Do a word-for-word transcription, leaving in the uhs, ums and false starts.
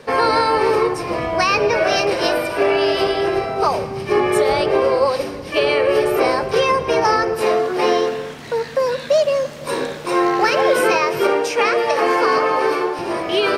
Hold when the wind is free. Hold, take hold, care of yourself, you belong to me. Boop, boop, be doo. When you sass some traffic, huh? You